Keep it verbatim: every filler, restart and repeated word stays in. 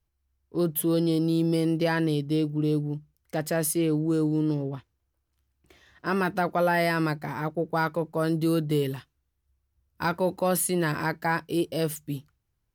otu onye n'ime ndị a na-ede egwuregwu kachasị ewu ewu n'ụwa. Amatakwala ya maka akwụkwọ akụkọ ndị o deela. Akụkọ si n'aka A F P